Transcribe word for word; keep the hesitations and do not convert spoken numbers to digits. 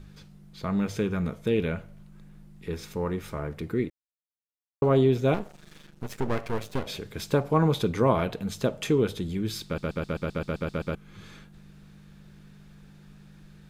So I'm going to say then that theta is forty-five degrees. How do I use that? Let's go back to our steps here, because step one was to draw it, and step two was to use special.